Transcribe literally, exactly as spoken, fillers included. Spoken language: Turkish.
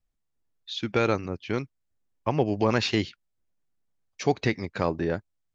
Süper anlatıyorsun. Ama bu bana şey çok teknik kaldı ya.